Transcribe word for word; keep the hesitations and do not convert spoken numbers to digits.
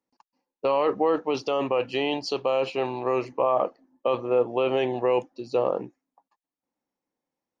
The artwork was done by Jean-Sebastian Rochbach of the Living Rope design.